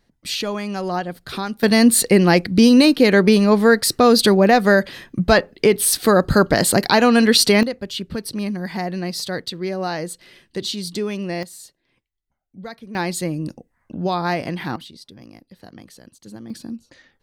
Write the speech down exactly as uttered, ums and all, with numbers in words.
showing a lot of confidence in like being naked or being overexposed or whatever, but it's for a purpose. Like, I don't understand it, but she puts me in her head and I start to realize that she's doing this, recognizing why and how she's doing it, if that makes sense. Does that make sense?